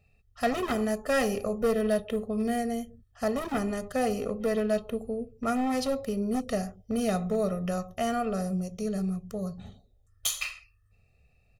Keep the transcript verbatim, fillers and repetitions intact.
Halima Nakai obedo latuko mene? Halima Nakai obedo latuko ma ngweco pi mita mia aboro dok en oloyo midila mapol.